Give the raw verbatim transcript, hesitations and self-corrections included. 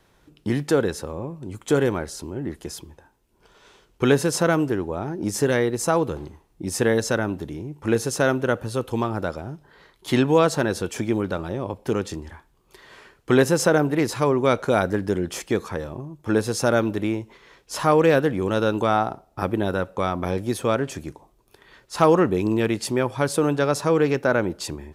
일 절에서 육 절의 말씀을 읽겠습니다. 블레셋 사람들과 이스라엘이 싸우더니 이스라엘 사람들이 블레셋 사람들 앞에서 도망하다가 길보아 산에서 죽임을 당하여 엎드러지니라. 블레셋 사람들이 사울과 그 아들들을 추격하여 블레셋 사람들이 사울의 아들 요나단과 아비나답과 말기수아를 죽이고 사울을 맹렬히 치며 활 쏘는 자가 사울에게 따라 미치매